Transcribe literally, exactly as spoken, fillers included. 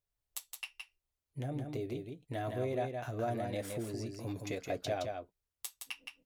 Namutebi nahwera abaana n'efuuzi omu kicweka kyabo.